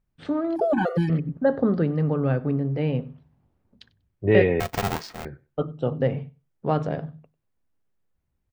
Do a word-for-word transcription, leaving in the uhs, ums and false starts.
숨기라는 플랫폼도 있는 걸로 알고 있는데, 네, 네, 알고 있어요. 맞죠? 네, 맞아요.